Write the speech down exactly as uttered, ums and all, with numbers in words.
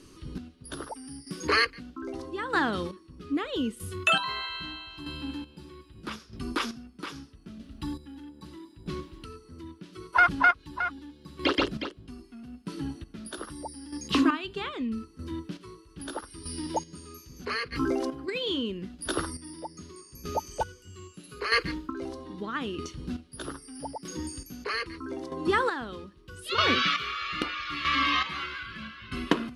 Yellow. Nice. Try again. Green. White. Yellow. Smart.